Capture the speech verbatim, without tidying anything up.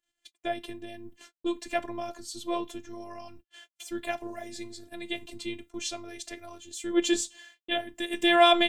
They can then look to capital markets as well to draw on through capital raisings, and again continue to push some of these technologies through. Which is, you know, th- there are many